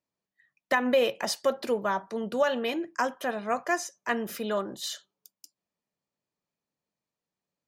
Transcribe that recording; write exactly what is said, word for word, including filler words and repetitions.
També es pot trobar puntualment altres roques en filons.